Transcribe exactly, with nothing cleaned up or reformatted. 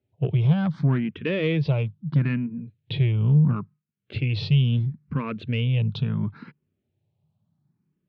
what we have for you today is I get into, or T C prods me into